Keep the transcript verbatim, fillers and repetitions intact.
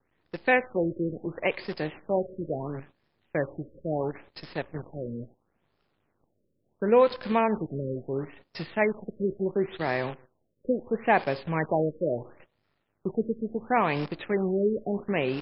The first reading is Exodus thirty-one, verses twelve to seventeen. The Lord commanded Moses to say to the people of Israel, "Keep the Sabbath, my day of rest, because it is a sign between you and me